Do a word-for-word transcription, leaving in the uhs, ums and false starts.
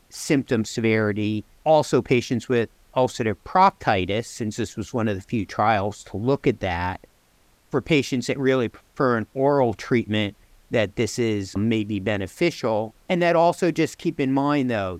symptom severity. Also patients with ulcerative proctitis, since this was one of the few trials to look at that. For patients that really prefer an oral treatment, that this is maybe beneficial. And that also just keep in mind, though,